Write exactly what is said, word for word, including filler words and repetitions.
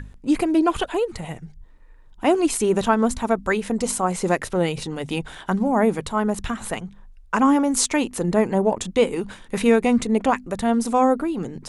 You can be not at home to him. I only see that I must have a brief and decisive explanation with you, and moreover time is passing, and I am in straits and don't know what to do if you are going to neglect the terms of our agreement.